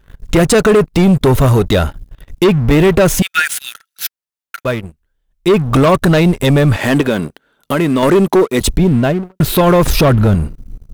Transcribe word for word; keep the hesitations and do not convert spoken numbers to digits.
त्याच्याकडे तीन तोफा होत्या, एक बेरेटा सी बाय फोर, एक Glock nine M M handgun आणि Norinco H P nine sword of shotgun.